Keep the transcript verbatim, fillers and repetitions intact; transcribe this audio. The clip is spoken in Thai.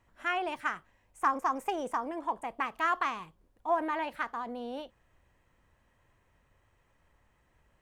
ให้เลยค่ะสอง สอง สี่ สอง หนึ่ง หก เจ็ด แปด เก้า แปดโอนมาเลยค่ะตอนนี้